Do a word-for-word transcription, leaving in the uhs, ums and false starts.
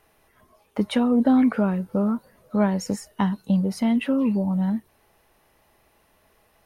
The Jordan River rises at in the central Warner.